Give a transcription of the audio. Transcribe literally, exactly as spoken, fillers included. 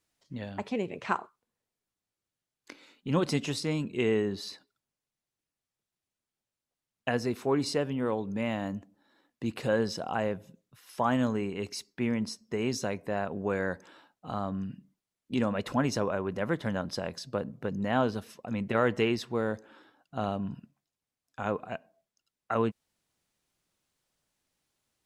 Yeah. I can't even count. You know what's interesting is, as a forty-seven-year-old man, because I have finally experienced days like that where, um, you know, in my twenties, I, I would never turn down sex. But but now, as a, I mean, there are days where um, I, I I would